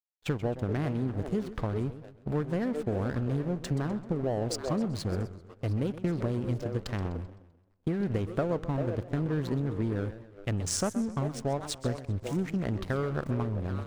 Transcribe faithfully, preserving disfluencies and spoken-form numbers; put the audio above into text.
Sir Walter Manny, with his party, were therefore enabled to mount the walls unobserved and make their way into the town. Here they fell upon the defenders in the rear, and the sudden onslaught spread confusion and terror among them.